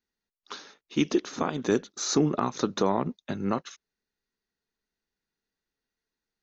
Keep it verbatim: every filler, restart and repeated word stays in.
He did find it soon after dawn and not